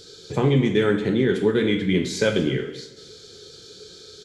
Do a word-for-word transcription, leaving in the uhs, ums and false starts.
If I'm going to be there in ten years, where do I need to be in seven years?